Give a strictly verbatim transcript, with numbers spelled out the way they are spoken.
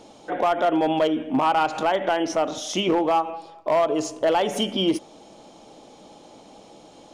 Headquarter Mumbai, Maharashtra. Right answer C होगा। और इस एल आई सी की